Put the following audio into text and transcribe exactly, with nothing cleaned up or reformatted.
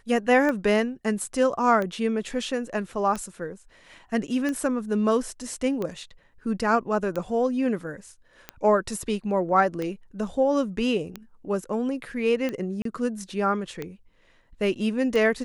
Yet there have been, and still are, geometricians and philosophers, and even some of the most distinguished, who doubt whether the whole universe, or to speak more widely, the whole of being, was only created in Euclid's geometry. They even dare to